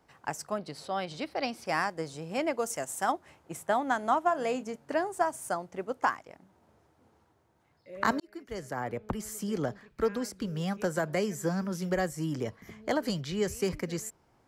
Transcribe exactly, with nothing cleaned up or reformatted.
As condições diferenciadas de renegociação estão na nova lei de transação tributária. A microempresária Priscila produz pimentas há dez anos em Brasília. Ela vendia cerca de